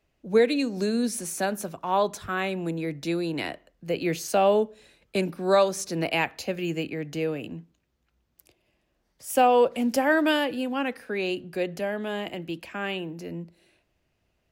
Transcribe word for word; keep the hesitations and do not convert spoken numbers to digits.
Where do you lose the sense of all time when you're doing it, that you're so engrossed in the activity that you're doing? So in Dharma, you want to create good Dharma and be kind and